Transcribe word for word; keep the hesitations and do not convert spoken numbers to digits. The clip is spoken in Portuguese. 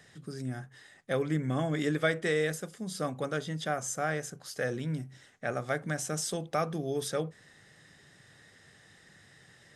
de cozinhar. É o limão e ele vai ter essa função. Quando a gente assar essa costelinha, ela vai começar a soltar do osso. É o